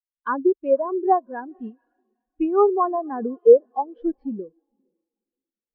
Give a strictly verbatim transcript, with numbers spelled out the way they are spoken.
আগে পেরাম্ব্রা গ্রামটি পেয়োরমলা নাড়ু এর অংশ ছিল।